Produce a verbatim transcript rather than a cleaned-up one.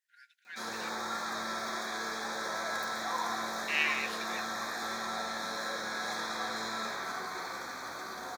Isso mesmo.